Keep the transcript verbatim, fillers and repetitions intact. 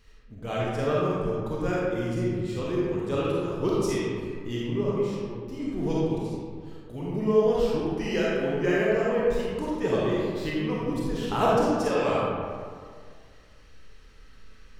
গাড়ি চালানোর দক্ষতার এই যে বিশদে পর্যালোচনা হচ্ছে, এগুলো আমি সত্যিই উপভোগ করছি। কোনগুলো আমার শক্তি আর কোন জায়গাটা আমায় ঠিক করতে হবে সেগুলো বুঝতে সাহায্য হচ্ছে আমার।